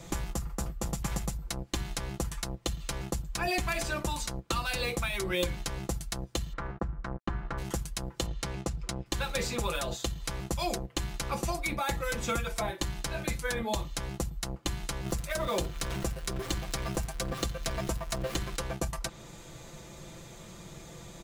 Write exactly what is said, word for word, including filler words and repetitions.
I like my circles and I like my rim. Let me see what else. Oh, a funky background sound effect. Let me find one. Here we go.